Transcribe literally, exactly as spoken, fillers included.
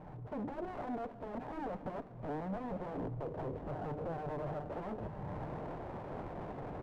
To better understand homelessness and the ways that